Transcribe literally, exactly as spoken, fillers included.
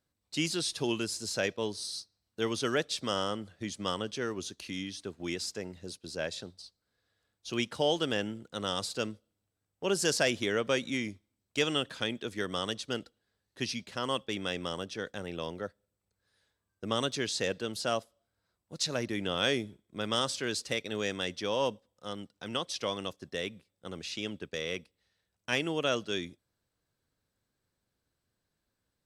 Jesus told his disciples, there was a rich man whose manager was accused of wasting his possessions. So he called him in and asked him, what is this I hear about you? Give an account of your management, because you cannot be my manager any longer. The manager said to himself, what shall I do now? My master has taken away my job, and I'm not strong enough to dig, and I'm ashamed to beg. I know what I'll do.